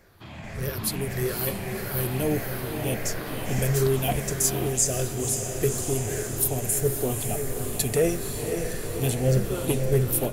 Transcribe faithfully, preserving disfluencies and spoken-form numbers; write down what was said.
Yeah, absolutely. I, I know that the Man United result was a big win for the football club. Today, this was a big win for